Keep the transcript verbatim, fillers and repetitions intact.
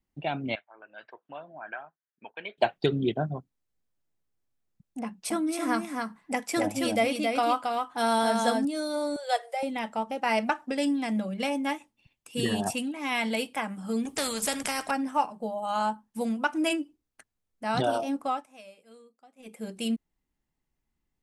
Cái âm nhạc hoặc là nghệ thuật mới ngoài đó, một cái nét đặc trưng gì đó thôi. Đặc trưng ấy hả? hả? Đặc trưng Đặc thì trưng đấy thì thì có, có ờ, uh, giống như gần đây là có cái bài Bắc Bling là nổi lên đấy. Thì yeah. chính là lấy cảm hứng từ dân ca quan họ của vùng Bắc Ninh. Đó yeah. thì em có thể ừ, có thể thử tìm